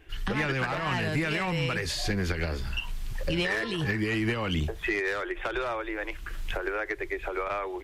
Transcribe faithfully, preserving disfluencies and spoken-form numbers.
Día de varones, claro, día de, de hombres en esa casa. Y de Oli. Y de, y de Oli. Sí, de Oli. Saluda, Oli, vení. Saluda, que te quede saludada, Agus.